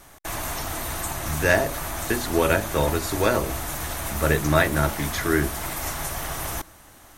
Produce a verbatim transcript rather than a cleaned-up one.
That is what I thought as well, but it might not be true.